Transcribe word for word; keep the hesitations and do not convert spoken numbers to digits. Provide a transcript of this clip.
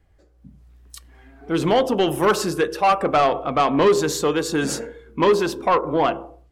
There's multiple verses that talk about, about Moses, so this is Moses part one.